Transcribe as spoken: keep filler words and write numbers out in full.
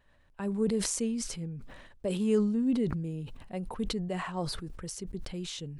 I would have seized him, but he eluded me and quitted the house with precipitation.